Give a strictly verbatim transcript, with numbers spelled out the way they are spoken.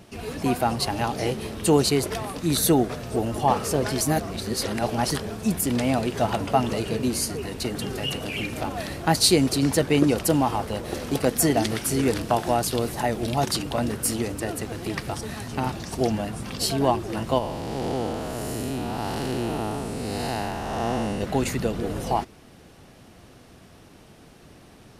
地方想要哎做一些艺术文化设计，那其实陈儿红还是一直没有一个很棒的一个历史的建筑在这个地方。那现今这边有这么好的一个自然的资源，包括说还有文化景观的资源在这个地方，那我们希望能够过去的文化。